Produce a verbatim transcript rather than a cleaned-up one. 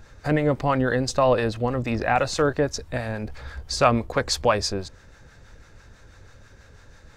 Depending upon your install is one of these A T A circuits and some quick splices.